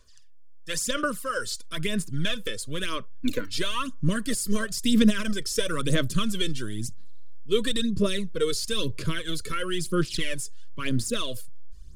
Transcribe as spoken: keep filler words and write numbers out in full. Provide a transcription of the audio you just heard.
December first against Memphis without okay. Ja, Marcus Smart, Steven Adams, et cetera. They have tons of injuries. Luka didn't play, but it was still Ky- it was Kyrie's first chance by himself.